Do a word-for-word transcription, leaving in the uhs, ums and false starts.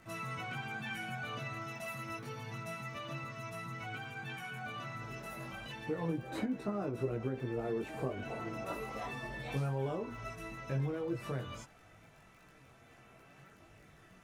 There are only two times when I drink in an Irish pub. When I'm alone and when I'm with friends.